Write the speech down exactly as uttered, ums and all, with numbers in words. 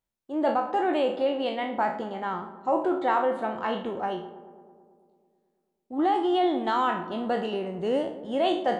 இந்த பக்தருடைய கேள்வி என்னன்னு பார்த்தீங்கன்னா, how to travel from I to I. உலகியல் நான் என்பதிலிருந்து இறை தத்துவம்